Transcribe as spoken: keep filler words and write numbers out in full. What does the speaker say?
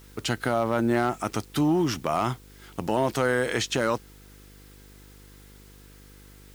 očakávania a tá túžba, lebo ono to je ešte aj o